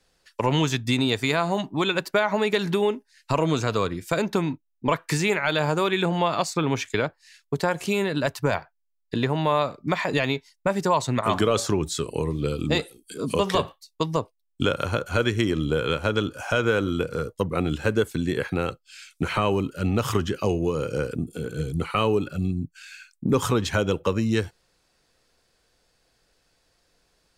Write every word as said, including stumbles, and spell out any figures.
الرموز الدينية فيها هم ولا الأتباع هم يقلدون هالرموز هذولي، فأنتم مركزين على هذولي اللي هم أصل المشكلة وتاركين الأتباع اللي هم ما يعني ما في تواصل معهم. الجراس روتس أو ال... بالضبط بالضبط. لا هذه هي هذا ال هذا ال طبعا الهدف اللي احنا نحاول أن نخرج أو نحاول أن نخرج هذا القضية